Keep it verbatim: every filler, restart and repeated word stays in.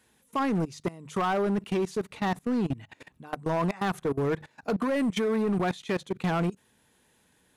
finally stand trial in the case of Kathleen. Not long afterward, a grand jury in Westchester County